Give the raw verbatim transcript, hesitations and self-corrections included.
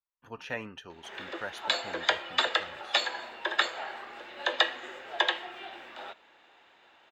For chain tools can press the pin back into place.